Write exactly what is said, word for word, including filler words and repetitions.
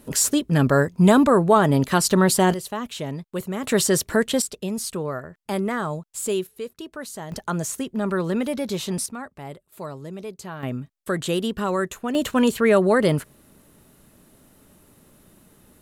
Sleep Number, number one in customer satisfaction with mattresses purchased in-store. And now, save fifty percent on the Sleep Number Limited Edition Smart Bed for a limited time. For J D Power twenty twenty-three award information,